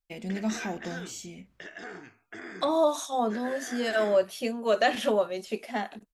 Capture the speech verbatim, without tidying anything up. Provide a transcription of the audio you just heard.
就那个好东西。哦，好东西我听过，但是我没去看。